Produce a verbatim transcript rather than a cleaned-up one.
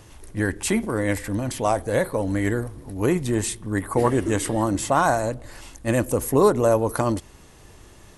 Your cheaper instruments like the echometer, we just recorded this one side, and if the fluid level comes